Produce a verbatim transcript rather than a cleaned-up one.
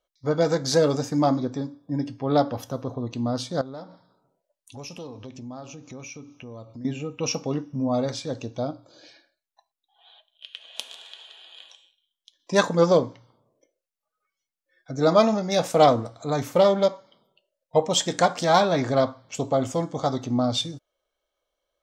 Βέβαια δεν ξέρω, δεν θυμάμαι γιατί είναι και πολλά από αυτά που έχω δοκιμάσει, αλλά όσο το δοκιμάζω και όσο το ατμίζω, τόσο πολύ που μου αρέσει αρκετά. Τι έχουμε εδώ? Αντιλαμβάνομαι μία φράουλα, αλλά η φράουλα, όπως και κάποια άλλα υγρά στο παρελθόν που είχα δοκιμάσει,